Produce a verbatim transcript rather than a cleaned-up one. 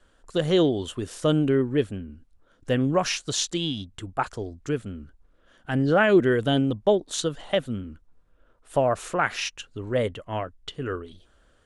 the hills with thunder riven, then rushed the steed to battle driven, and louder than the bolts of heaven far flashed the red artillery.